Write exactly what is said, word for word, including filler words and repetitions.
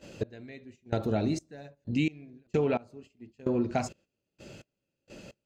de mediu și naturaliste din liceul Azur și liceul Casa